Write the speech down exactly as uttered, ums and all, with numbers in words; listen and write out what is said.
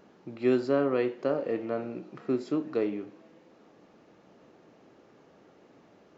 Gyoza Raita and Nanakusa Gayu